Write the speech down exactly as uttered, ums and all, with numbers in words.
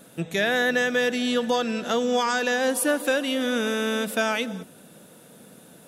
كان مريضا أو على سفر فعد